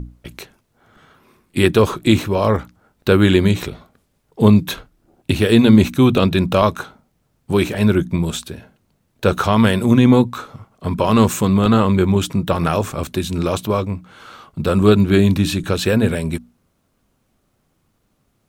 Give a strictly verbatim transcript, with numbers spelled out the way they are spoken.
Jedoch ich war der Willi Michel. Und ich erinnere mich gut an den Tag, wo ich einrücken musste. Da kam ein Unimog am Bahnhof von Murnau und wir mussten dann auf, auf diesen Lastwagen und dann wurden wir in diese Kaserne reingebracht.